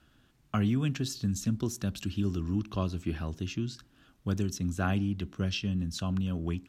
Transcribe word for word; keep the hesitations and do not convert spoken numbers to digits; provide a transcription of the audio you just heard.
Are you interested in simple steps to heal the root cause of your health issues? Whether it's anxiety, depression, insomnia, weight